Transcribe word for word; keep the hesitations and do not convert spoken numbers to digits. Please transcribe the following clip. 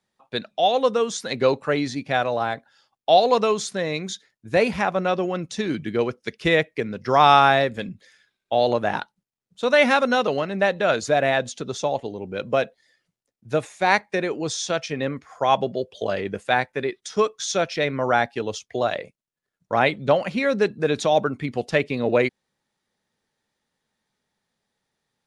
and all of those things, Go Crazy Cadillac, all of those things, they have another one too, to go with the kick and the drive and all of that. So they have another one, and that does, that adds to the salt a little bit. But the fact that it was such an improbable play, the fact that it took such a miraculous play, right? Don't hear that, that it's Auburn people taking away